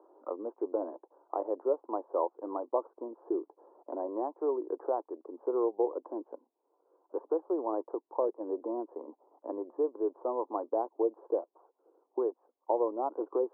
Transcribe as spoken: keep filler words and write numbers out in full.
of Mister Bennet, I had dressed myself in my buckskin suit, and I naturally attracted considerable attention, especially when I took part in the dancing and exhibited some of my backwoods steps, which, although not as graceful